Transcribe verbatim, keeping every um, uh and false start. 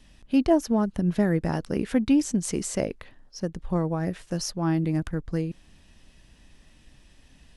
"He does want them very badly, for decency's sake," said the poor wife, thus winding up her plea.